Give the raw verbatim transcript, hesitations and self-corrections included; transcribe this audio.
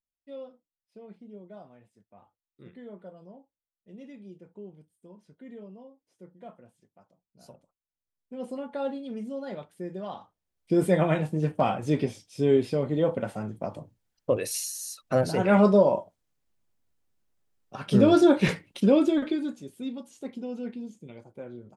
消費量がマイナスじゅっパーセント。食料からのエネルギーと鉱物と食料の取得がプラス じゅっパーセント と。そう。でもその代わりに水のない惑星では、風船がマイナス にじゅっパーセント、重機消費量プラス さんじゅっパーセント と。そうです。話なるほど。あ、軌道状況、うん、軌道状況処置、水没した軌道状況処置っていうのが立てられるんだ。